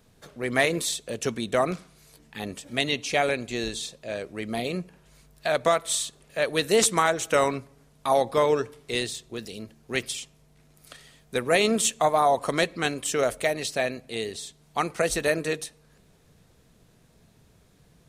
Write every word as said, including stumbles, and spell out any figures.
remains uh, to be done, and many challenges uh, remain. Uh, but uh, with this milestone, our goal is within reach. The range of our commitment to Afghanistan is unprecedented.